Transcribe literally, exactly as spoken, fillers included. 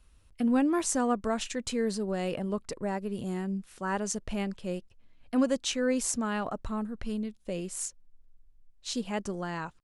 And when Marcella brushed her tears away and looked at Raggedy Ann, flat as a pancake, and with a cheery smile upon her painted face, she had to laugh.